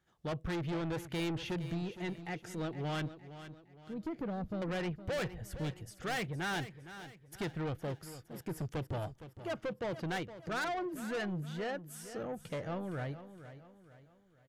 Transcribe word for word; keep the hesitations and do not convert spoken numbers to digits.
Love previewing this game. Should be an excellent one. Can we kick it off already? Boy, this week is dragging on. Let's get through it, folks. Let's get some football. We got football tonight. Browns and Jets. Okay, all right.